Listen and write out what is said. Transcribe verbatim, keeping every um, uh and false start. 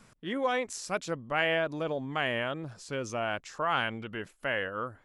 "You ain't such a bad little man," says I, trying to be fair.